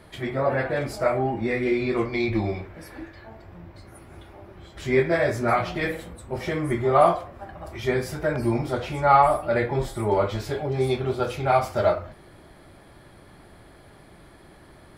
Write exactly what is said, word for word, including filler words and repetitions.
Když viděla, v jakém stavu je její rodný dům. Při jedné z návštěv ovšem viděla, že se ten dům začíná rekonstruovat, že se o něj někdo začíná starat.